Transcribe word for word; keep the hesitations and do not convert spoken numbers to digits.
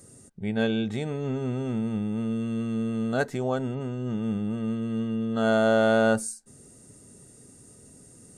من الجنة والناس.